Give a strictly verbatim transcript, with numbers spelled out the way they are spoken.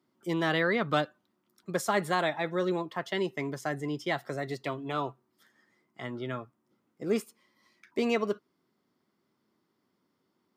in that area. But besides that, I, I really won't touch anything besides an E T F because I just don't know. And, you know, at least being able to